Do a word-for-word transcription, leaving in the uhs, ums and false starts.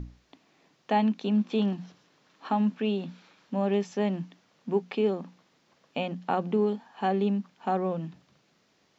Tan Kim Ching, Humphrey Morrison Burkill and Abdul Halim Haron.